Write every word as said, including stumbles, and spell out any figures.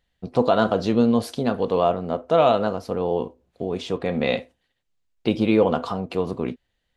とか、なんか自分の好きなことがあるんだったら、なんかそれをこう一生懸命できるような環境づくり